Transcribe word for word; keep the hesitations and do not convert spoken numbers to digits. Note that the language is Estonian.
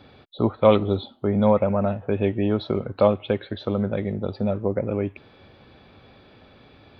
Suhte alguses või nooremana sa isegi ei usu, et halb seks võiks olla midagi, mida sina kogeda võiksid.